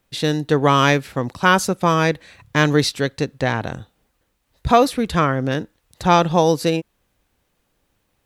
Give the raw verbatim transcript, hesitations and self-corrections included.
derived from classified and restricted data. Post-retirement, Todd Holsey